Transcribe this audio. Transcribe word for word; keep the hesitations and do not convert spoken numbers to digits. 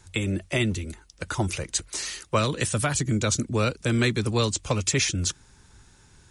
in ending the conflict. Well, if the Vatican doesn't work, then maybe the world's politicians